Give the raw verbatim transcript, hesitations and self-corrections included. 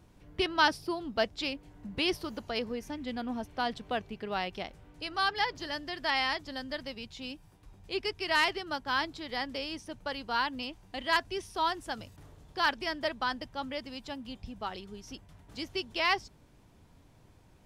ਤੇ ਮਾਸੂਮ ਬੱਚੇ ਬੇਸੁੱਧ ਪਏ ਹੋਏ ਸਨ ਜਿਨ੍ਹਾਂ ਨੂੰ ਹਸਪਤਾਲ 'ਚ ਭਰਤੀ ਕਰਵਾਇਆ ਗਿਆ ਹੈ। ਇਹ ਮਾਮਲਾ ਜਲੰਧਰ ਦਾ ਹੈ। ਜਲੰਧਰ ਦੇ ਵਿੱਚ ਹੀ ਇੱਕ ਕਿਰਾਏ ਦੇ ਮਕਾਨ 'ਚ ਰਹਿੰਦੇ ਇਸ ਪਰਿਵਾਰ ਨੇ ਰਾਤੀ ਸੌਣ ਸਮੇਂ ਘਰ ਦੇ ਅੰਦਰ ਬੰਦ ਕਮਰੇ ਦੇ ਵਿੱਚ ਅੰਗੀਠੀ ਬਾਲੀ ਹੋਈ ਸੀ, ਜਿਸ ਦੀ ਗੈਸ